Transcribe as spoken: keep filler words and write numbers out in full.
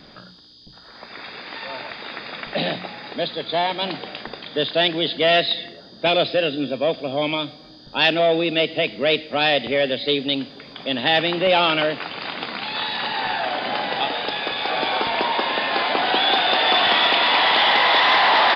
Mister Chairman, distinguished guests, fellow citizens of Oklahoma, I know we may take great pride here this evening in having the honor